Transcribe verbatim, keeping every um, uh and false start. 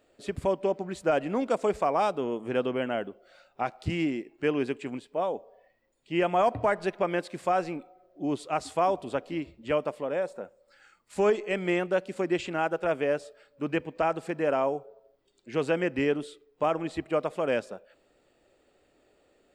se faltou a publicidade. Nunca foi falado, vereador Bernardo, aqui pelo Executivo Municipal, que a maior parte dos equipamentos que fazem os asfaltos aqui de Alta Floresta foi emenda que foi destinada através do deputado federal José Medeiros para o município de Alta Floresta.